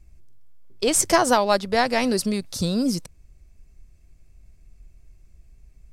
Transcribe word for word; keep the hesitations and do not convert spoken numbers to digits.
Esse casal lá de B H, em dois mil e quinze...